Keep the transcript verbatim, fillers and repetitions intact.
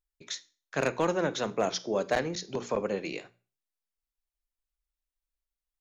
que recorden exemplars coetanis d'orfebreria.